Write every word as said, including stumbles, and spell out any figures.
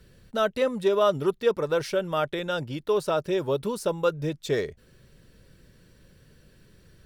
નાટ્યમ જેવા નૃત્ય પ્રદર્શન માટેના ગીતો સાથે વધુ સંબંધિત છે.